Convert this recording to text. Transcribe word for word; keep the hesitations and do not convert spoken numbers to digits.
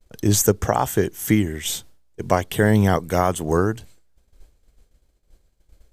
is the prophet fears that by carrying out God's word,